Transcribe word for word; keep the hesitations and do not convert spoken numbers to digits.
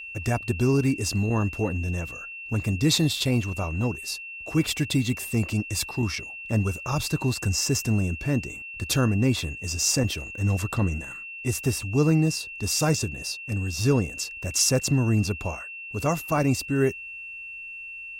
Adaptability is more important than ever. When conditions change without notice, quick strategic thinking is crucial. And with obstacles consistently impending, determination is essential in overcoming them. It's this willingness, decisiveness, and resilience that sets Marines apart. With our fighting spirit,